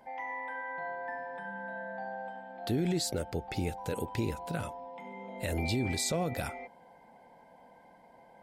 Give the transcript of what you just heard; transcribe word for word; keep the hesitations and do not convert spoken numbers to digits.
Du lyssnar på Peter och Petra, en julsaga.